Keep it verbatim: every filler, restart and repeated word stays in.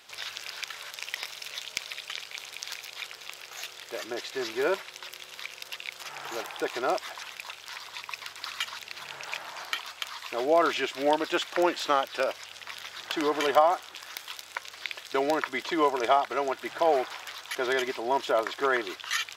That mixed in good. Let it thicken up. Now water's just warm. At this point it's not uh, too overly hot. Don't want it to be too overly hot, but don't want it to be cold because I got to get the lumps out of this gravy.